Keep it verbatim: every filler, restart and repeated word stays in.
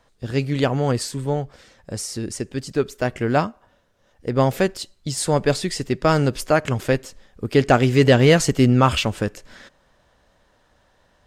régulièrement et souvent euh, ce cette petit obstacle-là, et ben en fait, ils se sont aperçus que c'était pas un obstacle en fait auquel t'arrivais derrière, c'était une marche en fait.